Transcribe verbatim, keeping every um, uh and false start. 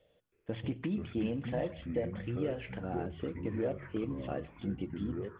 Das Gebiet jenseits der Trierer Straße gehört ebenfalls zum Gebiet